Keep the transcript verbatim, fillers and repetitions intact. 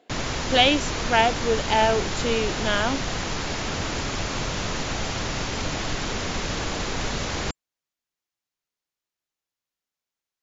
Place red with L two now.